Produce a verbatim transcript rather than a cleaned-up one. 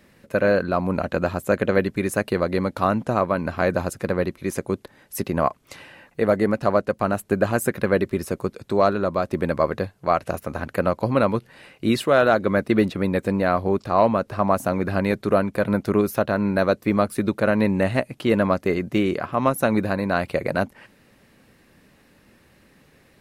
තර ළමුන් අට දහසකට වැඩි පිරිසක්, ඒ වගේම කාන්තාවන් හය දහසකට වැඩි පිරිසකුත් සිටිනවා. ඒ වගේම තවත් පනස් දෙදහසකට වැඩි පිරිසකුත් තුවාල ලබා තිබෙන බවට වාර්තා සඳහන් කරනවා. කොහොම නමුත් ඊශ්‍රායල අගමැති බෙන්ජමින් නෙතන්යාහු තවමත් හමාස් සංවිධානය තුරන් කරන තුරු සටන් නැවැත්වීමක් සිදු කරන්නේ නැහැ කියන මතයේදී හමාස් සංවිධානයේ නායකයා ගැනත්